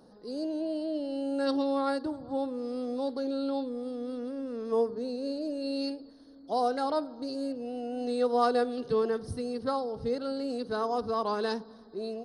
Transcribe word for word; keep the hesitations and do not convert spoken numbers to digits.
إنه عدو مضل مبين قال رب إني ظلمت نفسي فاغفر لي فغفر له